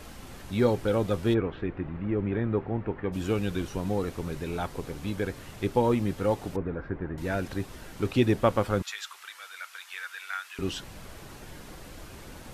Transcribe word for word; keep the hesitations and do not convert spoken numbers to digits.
Io ho però davvero sete di Dio, mi rendo conto che ho bisogno del suo amore come dell'acqua per vivere e poi mi preoccupo della sete degli altri, lo chiede Papa Francesco prima della preghiera dell'Angelus.